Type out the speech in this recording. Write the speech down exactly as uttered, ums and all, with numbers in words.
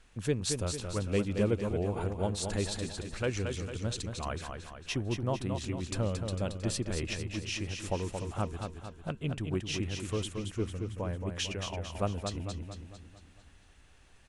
Convinced that when Lady Delacour had once tasted the pleasures of domestic life, she would not easily return to that dissipation which she had followed from habit, and into which she had first been driven by a mixture of vanity